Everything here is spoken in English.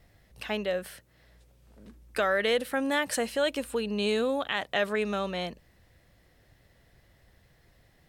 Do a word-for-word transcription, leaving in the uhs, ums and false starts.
kind of guarded from that, because I feel like if we knew at every moment